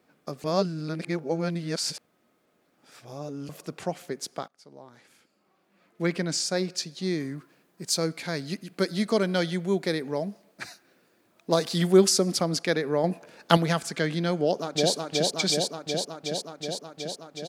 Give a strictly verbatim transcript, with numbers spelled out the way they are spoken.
Love the prophets back to life. We're going to say to you, it's okay. You, but you've got to know you will get it wrong. Like you will sometimes get it wrong. And we have to go, you know what? That just, that just, that just, that just, that just, that just, that just, that just,